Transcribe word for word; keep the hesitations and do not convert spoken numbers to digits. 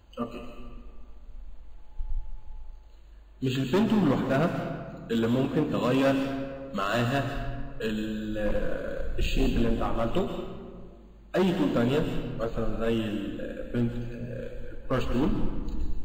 اوكي، مش البنتوم لوحدها اللي ممكن تغير معاها الشيب اللي انت عملته. اي تول تانية مثلا زي البنت برش تول